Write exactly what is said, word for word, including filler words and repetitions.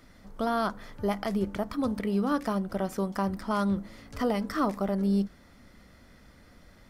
กล้าและอดีตรัฐมนตรีว่าการกระทรวงการคลังแถลงข่าวกรณี